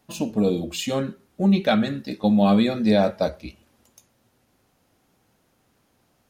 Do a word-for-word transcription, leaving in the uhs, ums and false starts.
su producción únicamente como avión de ataque.